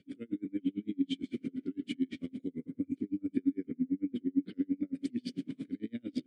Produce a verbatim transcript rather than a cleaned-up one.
tragă de mânie ce să petrece acolo, într-un atelier, în momentul în care un artist creează